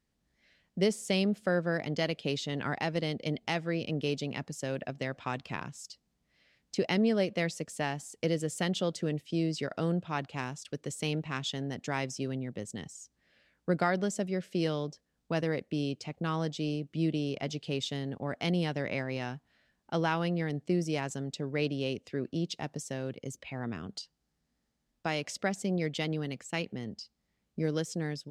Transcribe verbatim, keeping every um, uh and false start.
This same fervor and dedication are evident in every engaging episode of their podcast. To emulate their success, it is essential to infuse your own podcast with the same passion that drives you in your business. Regardless of your field, whether it be technology, beauty, education, or any other area, allowing your enthusiasm to radiate through each episode is paramount. By expressing your genuine excitement, your listeners